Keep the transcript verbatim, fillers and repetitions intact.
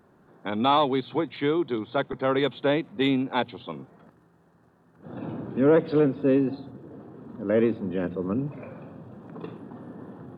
And now we switch you to Secretary of State Dean Acheson. Your Excellencies, ladies and gentlemen,